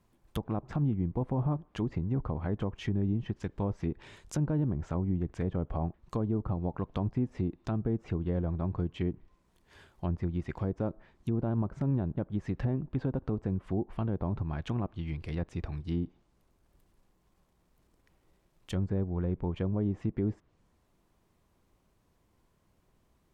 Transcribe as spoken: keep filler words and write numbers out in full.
獨立參議員波科克早前要求喺作處女演說直播時增加一名手語譯者在旁，該要求獲綠黨支持，但被朝野兩黨拒絕。按照議事規則，要帶陌生人入議事廳必須得到政府、反對黨同埋中立議員嘅一致同意。長者護理部長威爾斯表示，